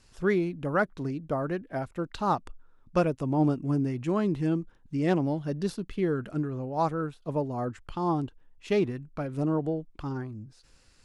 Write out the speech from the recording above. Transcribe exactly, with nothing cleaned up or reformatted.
Three directly darted after Top, but at the moment when they joined him, the animal had disappeared under the waters of a large pond, shaded by venerable pines.